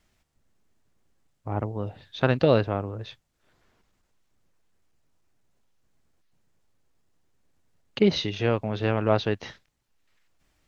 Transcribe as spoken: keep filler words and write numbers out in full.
Barbudos. Salen todos esos barbudos. ¿Qué sé yo cómo se llama el vaso este?